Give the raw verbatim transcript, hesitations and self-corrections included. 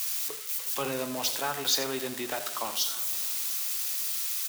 per a demostrar la seva identitat corsa.